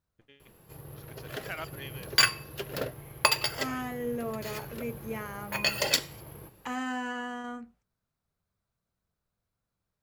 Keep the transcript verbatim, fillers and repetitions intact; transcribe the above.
Era breve. Allora, vediamo. Uh,